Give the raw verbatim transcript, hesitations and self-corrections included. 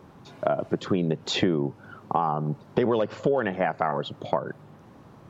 uh, between the two. Um, they were like four and a half hours apart.